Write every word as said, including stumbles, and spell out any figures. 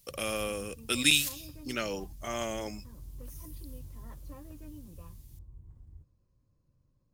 uh, elite, you know, um,